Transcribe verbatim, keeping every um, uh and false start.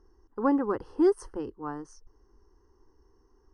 I wonder what his fate was.